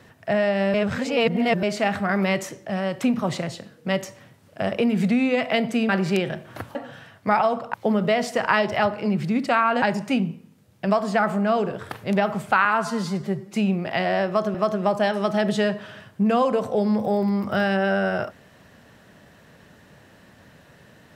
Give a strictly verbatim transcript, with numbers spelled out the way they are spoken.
Uh, je bent zeg maar, met uh, teamprocessen, met uh, individuen en teamaliseren. Maar ook om het beste uit elk individu te halen uit het team. En wat is daarvoor nodig? In welke fase zit het team? Uh, wat, wat, wat, wat, wat hebben ze nodig om... om uh,